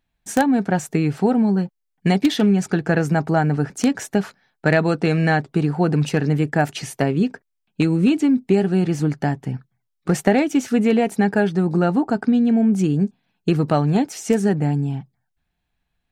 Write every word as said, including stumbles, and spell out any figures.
Самые простые формулы, напишем несколько разноплановых текстов, поработаем над переходом черновика в чистовик и увидим первые результаты. Постарайтесь выделять на каждую главу как минимум день и выполнять все задания.